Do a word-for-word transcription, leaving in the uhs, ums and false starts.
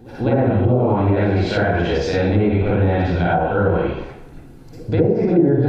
land a blow on the enemy strategist and maybe put an end to the battle early. Basically, you're